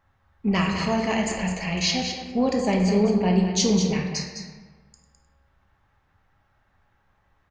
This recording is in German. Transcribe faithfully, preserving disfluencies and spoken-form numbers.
Nachfolger als Parteichef wurde sein Sohn Walid Dschumblat.